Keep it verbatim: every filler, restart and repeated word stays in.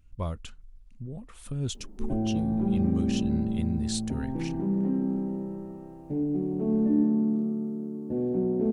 But what first put you in motion in this direction?